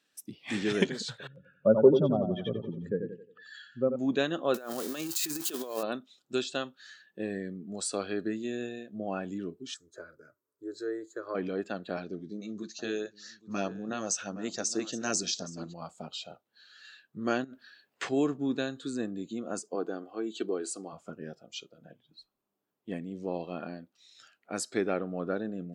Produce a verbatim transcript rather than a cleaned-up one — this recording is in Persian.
دیگه ولش کن خودش هم و بودن آدم‌ها. من این چیزی که واقعا داشتم مصاحبه معلی رو گوش می‌کردم، یه جایی که هایلایت هم کرده بودین این بود که ممنونم از همه کسایی که نذاشتن من موفق شم. من پر بودن تو زندگیم از آدم‌هایی که باعث موفقیتم شدن علیرضا. یعنی واقعا از پدر و مادر نمونه